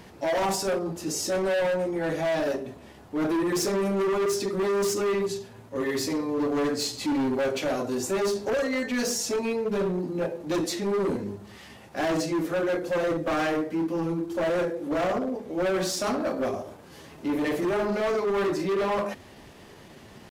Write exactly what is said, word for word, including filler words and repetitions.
awesome to sing along in your head, whether you're singing the words to Greensleeves, or you're singing the words to What Child Is This, or you're just singing the, the tune as you've heard it played by people who play it well or sung it well. Even if you don't know the words, you don't